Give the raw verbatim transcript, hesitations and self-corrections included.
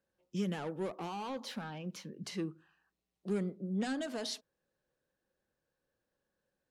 You know, we're all trying to, to we're none of us